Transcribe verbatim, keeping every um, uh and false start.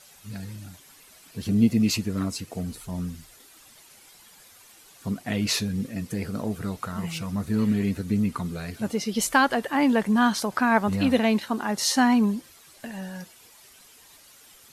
Ja, ja. Dat je niet in die situatie komt van, van eisen en tegenover elkaar nee. of zo, maar veel meer in verbinding kan blijven. Dat is het. Je staat uiteindelijk naast elkaar, want ja. iedereen vanuit zijn uh,